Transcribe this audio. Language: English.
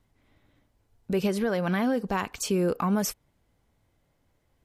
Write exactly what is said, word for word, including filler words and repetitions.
Because really, when I look back to almost